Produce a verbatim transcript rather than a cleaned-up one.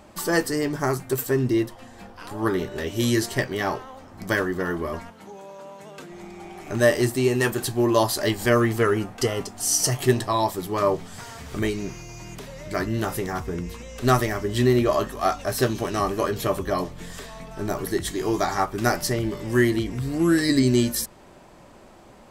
fair to him, has defended brilliantly. He has kept me out very, very well. And there is the inevitable loss, a very, very dead second half as well. I mean, like, nothing happened. Nothing happened. Giannini got a, a seven point nine and got himself a goal. And that was literally all that happened. That team really, really needs